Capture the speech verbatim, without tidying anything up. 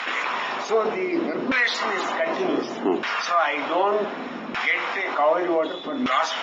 So the regulation is continuous. Hmm. So I don't get a Kaveri water for last